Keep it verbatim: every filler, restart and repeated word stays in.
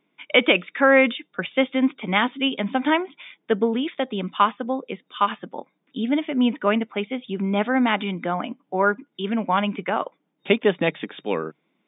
It takes courage, persistence, tenacity, and sometimes the belief that the impossible is possible, even if it means going to places you've never imagined going or even wanting to go. Take this next explorer.